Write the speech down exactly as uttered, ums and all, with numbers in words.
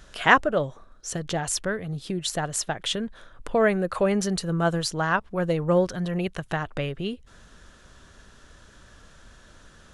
"Capital," said Jasper in huge satisfaction, pouring the coins into the mother's lap where they rolled underneath the fat baby.